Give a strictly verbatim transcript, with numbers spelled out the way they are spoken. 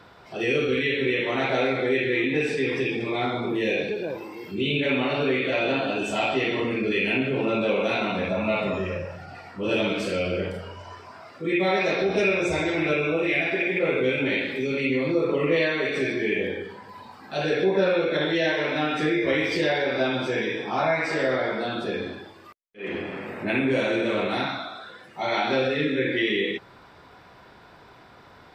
அது ஏதோ பெரிய பெரிய பணக்காரர்கள் பெரிய பெரிய இண்டஸ்ட்ரி வச்சிருக்கவங்களாம் முடியாது. நீங்கள் மனது வைத்தால்தான் அது சாத்தியப்படும் என்பதை நன்கு உணர்ந்தவுடன் நம்ம தமிழ்நாட்டுடைய முதலமைச்சர் அவர்கள் குறிப்பாக இந்த கூட்டுறவு சங்கம் என்று வரும்போது எனக்கு இருக்கின்ற ஒரு பெருமை. இது நீங்கள் வந்து ஒரு கொள்கையாக வச்சிருக்கிறீர்கள். அது கூட்டுறவு கல்வியாக இருந்தாலும் சரி, பயிற்சியாக இருந்தாலும் சரி, ஆராய்ச்சியாக இருந்தாலும் சரி, நன்கு அறிந்தவனா ஆக அந்த இன்றைக்கு